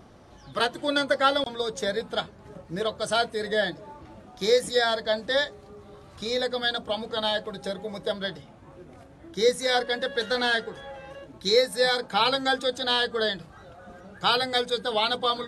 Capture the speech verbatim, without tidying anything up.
బ్రతికున్నంత కాలంలో చరిత్ర మీరు ఒక్కసారి తిరిగేయండి. కేసీఆర్ కంటే కీలకమైన ప్రముఖ నాయకుడు చెరుకు ముత్యం రెడ్డి, కేసీఆర్ కంటే పెద్ద నాయకుడు, కేసీఆర్ కాలం కలిసి వచ్చిన నాయకుడు అయ్యిండు. కాలం కలిసి వస్తే వానపాములు